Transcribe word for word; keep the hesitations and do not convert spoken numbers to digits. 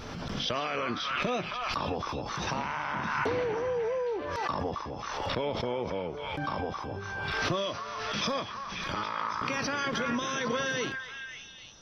Silence. Huh. Ho, ho, ho. Ah. Ho, ho, ho. Ho, ho, ho. Ho, ho, ho. Huh. Huh. Get out of my way!